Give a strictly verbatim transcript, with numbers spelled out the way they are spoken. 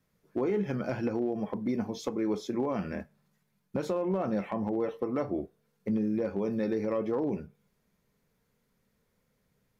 ويلهم أهله ومحبينه الصبر والسلوان. نسأل الله أن يرحمه ويغفر له. إن لله وإنا إليه راجعون.